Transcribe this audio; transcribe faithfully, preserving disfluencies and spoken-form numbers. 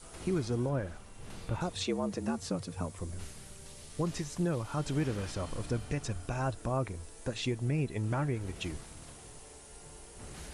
He was a lawyer. Perhaps she wanted that sort of help from him. Wanted to know how to rid of herself of the bitter bad bargain that she had made in marrying the Jew.